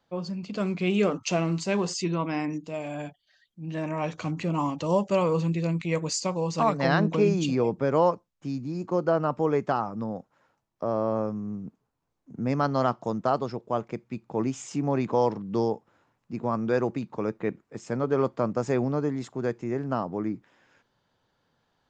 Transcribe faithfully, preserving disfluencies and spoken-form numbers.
Ho sentito anche io, cioè non seguo assiduamente in generale il campionato, però avevo sentito anche io questa cosa No, che neanche comunque io, vincere. però ti dico da napoletano, ehm, me mi hanno raccontato, c'ho qualche piccolissimo ricordo di quando ero piccolo e che essendo dell'ottantasei uno degli scudetti del Napoli,